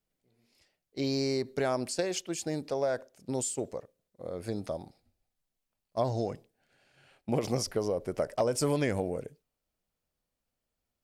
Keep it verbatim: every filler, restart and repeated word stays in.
І прям цей штучний інтелект, ну супер, він там огонь, можна сказати так. Але це вони говорять.